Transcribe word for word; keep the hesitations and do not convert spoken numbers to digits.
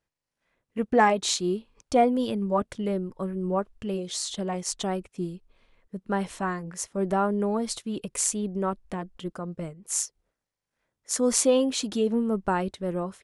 Replied she, "Tell me in what limb or in what place shall I strike thee with my fangs, for thou knowest we exceed not that recompense." So saying, she gave him a bite, whereof